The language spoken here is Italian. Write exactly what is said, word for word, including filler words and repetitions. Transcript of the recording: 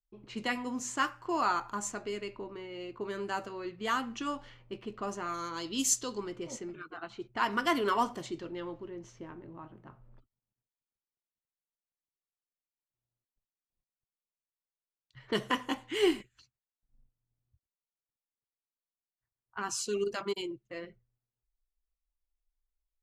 Ci tengo un sacco a, a sapere come come è andato il viaggio e che cosa hai visto, come ti è sembrata la città e magari una volta ci torniamo pure insieme, guarda. Assolutamente.